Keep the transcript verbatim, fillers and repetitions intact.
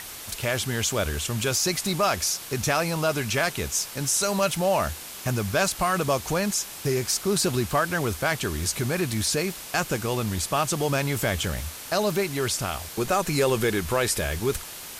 Cashmere sweaters from just sixty bucks, Italian leather jackets, and so much more. And the best part about Quince, they exclusively partner with factories committed to safe, ethical, and responsible manufacturing. Elevate your style without the elevated price tag with